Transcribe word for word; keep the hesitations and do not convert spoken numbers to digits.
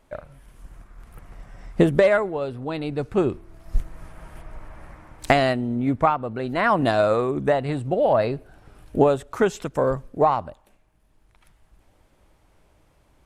bear. His bear was Winnie the Pooh. And you probably now know that his boy was Christopher Robin.